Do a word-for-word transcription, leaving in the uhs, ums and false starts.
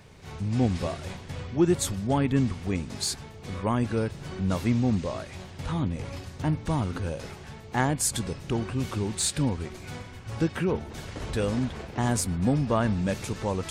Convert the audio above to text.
Mumbai, with its widened wings, Raigad, Navi Mumbai, Thane and Palghar adds to the total growth story. The growth termed as Mumbai Metropolitan